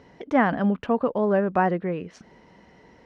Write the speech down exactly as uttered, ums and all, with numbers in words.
Sit down and we'll talk it all over by degrees.